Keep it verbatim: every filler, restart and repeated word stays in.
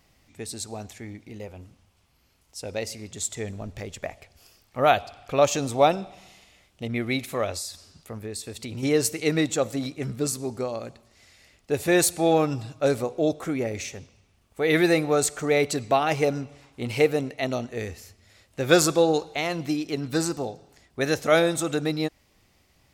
verses one through eleven. So basically just turn one page back. All right, Colossians one, let me read for us from verse fifteen. Here's the image of the invisible God, the firstborn over all creation. For everything was created by him in heaven and on earth, the visible and the invisible, whether thrones or dominions